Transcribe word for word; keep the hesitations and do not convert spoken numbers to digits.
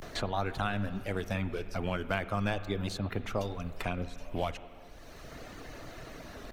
It's a lot of time and everything, but I wanted back on that to give me some control and kind of watch